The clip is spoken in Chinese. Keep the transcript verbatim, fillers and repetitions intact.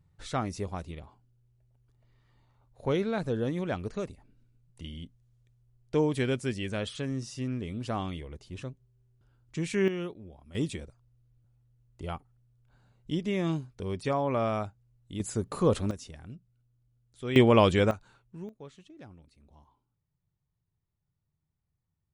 上一期话题聊，回来的人有两个特点：第一，都觉得自己在身心灵上有了提升，只是我没觉得；第二，一定都交了一次课程的钱，所以我老觉得，如果是这两种情况，